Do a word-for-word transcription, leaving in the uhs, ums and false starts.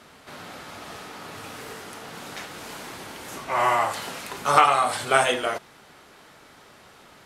Ah, ah, la ilaha